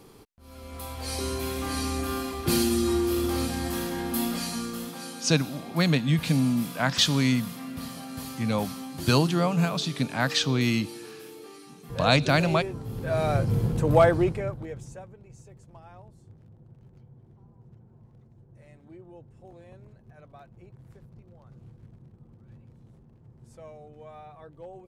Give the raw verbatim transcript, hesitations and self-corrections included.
Said, wait a minute, you can actually, you know, build your own house? You can actually buy dynamite? Uh, to Wairika, we have seventy-six miles, and we will pull in at about eight fifty-one. So uh, our goal